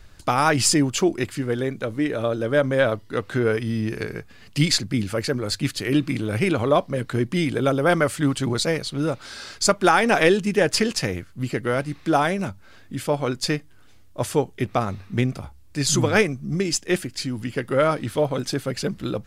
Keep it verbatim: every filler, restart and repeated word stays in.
spare i C O to ekvivalenter ved at lade være med at, at køre i øh, dieselbil, for eksempel at skifte til elbil, eller helt holde op med at køre i bil, eller lade være med at flyve til U S A osv., så, så blegner alle de der tiltag, vi kan gøre, de blegner i forhold til at få et barn mindre. Det er suverænt mest effektive, vi kan gøre i forhold til for eksempel at